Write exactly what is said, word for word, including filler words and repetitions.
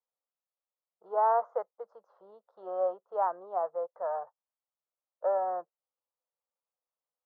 Il y a cette petite fille qui a été amie avec euh, un